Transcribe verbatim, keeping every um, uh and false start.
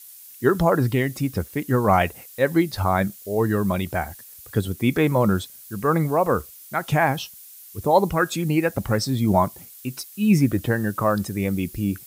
Your part is guaranteed to fit your ride every time or your money back. Because with eBay Motors, you're burning rubber, not cash. With all the parts you need at the prices you want, it's easy to turn your car into the M V P